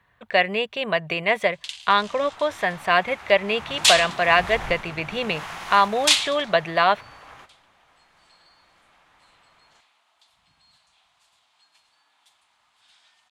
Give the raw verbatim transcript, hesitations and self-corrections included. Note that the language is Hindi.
करने के मद्देनजर आंकड़ों को संसाधित करने की परंपरागत गतिविधि में आमूलचूल बदलाव